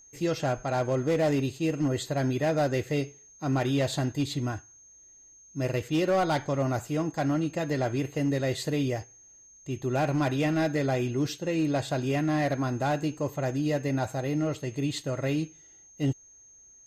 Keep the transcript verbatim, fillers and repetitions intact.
preciosa para volver a dirigir nuestra mirada de fe a María Santísima. Me refiero a la coronación canónica de la Virgen de la Estrella, titular mariana de la ilustre y la saliana Hermandad y Cofradía de Nazarenos de Cristo Rey, en